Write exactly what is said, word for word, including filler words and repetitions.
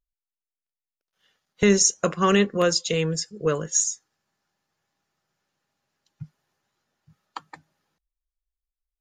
His opponent was James Willis.